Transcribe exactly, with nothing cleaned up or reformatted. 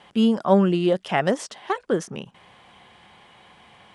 Being only a chemist helpless me.